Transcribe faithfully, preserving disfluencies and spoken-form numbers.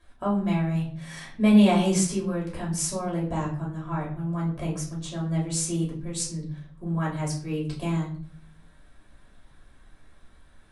Oh, Mary, many a hasty word comes sorely back on the heart when one thinks one shall never see the person whom one has grieved again.